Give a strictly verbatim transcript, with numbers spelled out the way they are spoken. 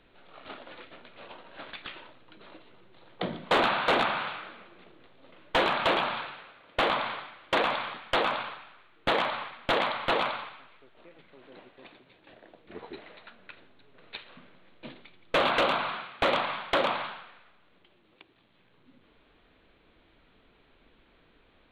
Выходит.